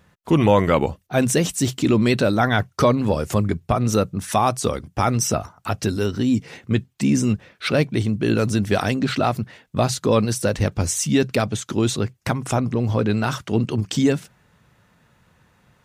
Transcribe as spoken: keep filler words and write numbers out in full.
Guten Morgen, Gabo. Ein sechzig Kilometer langer Konvoi von gepanzerten Fahrzeugen, Panzer, Artillerie. Mit diesen schrecklichen Bildern sind wir eingeschlafen. Was, Gordon, ist seither passiert? Gab es größere Kampfhandlungen heute Nacht rund um Kiew?